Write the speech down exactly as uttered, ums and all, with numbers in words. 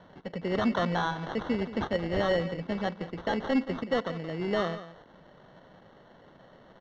especificaron con la, no sé si viste ese video de inteligencia artificial, yo en principio cuando lo vi lo